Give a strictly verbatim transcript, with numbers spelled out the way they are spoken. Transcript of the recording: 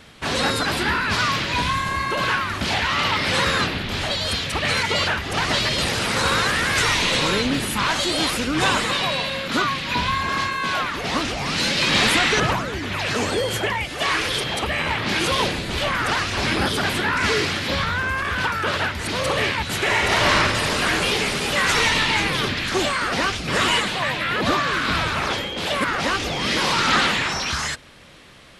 俺に指図するな。